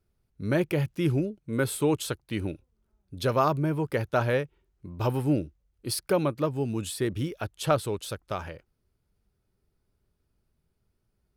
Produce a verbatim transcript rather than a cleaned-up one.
میں کہتی ہوں میں سوچ سکتی ہوں، جواب میں وہ کہتا ہے بھوووں، اس کا مطلب وہ مجھ سے بھی اچھا سوچ سکتا ہے۔